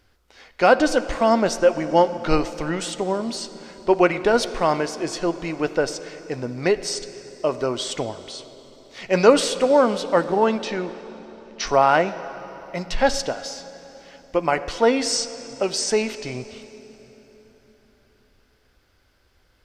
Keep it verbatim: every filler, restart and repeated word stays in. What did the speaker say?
God doesn't promise that we won't go through storms, but what he does promise is he'll be with us in the midst of those storms. And those storms are going to try and test us. But my place of safety